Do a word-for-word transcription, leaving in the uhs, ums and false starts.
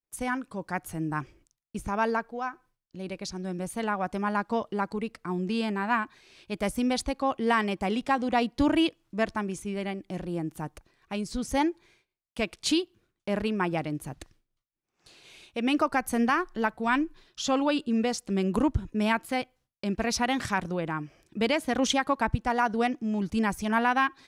zean kokatzen da. Izabal lakua, Leirek esan duen bezala, Guatemalako lakurik handiena da, eta ezinbesteko lan eta elikadura iturri bertan bizi diren herrientzat. Hain zuzen, Kekchi herri mailarentzat. Hemen kokatzen da, lakuan, Solway Investment Group mehatze enpresaren jarduera. Berez, Errusiako kapitala duen multinazionala da,